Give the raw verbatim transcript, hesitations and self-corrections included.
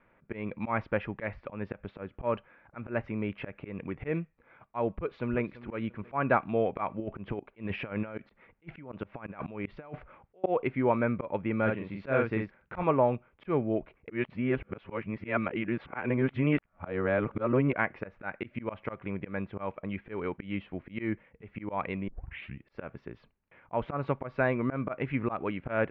for being my special guest on this episode's pod and for letting me check in with him. I will put some links to where you can find out more about Walk and Talk in the show notes if you want to find out more yourself, or if you are a member of the emergency services, come along to a walk. Access that if you are struggling with your mental health and you feel it will be useful for you if you are in the services. I'll sign us off by saying, remember, if you've liked what you've heard,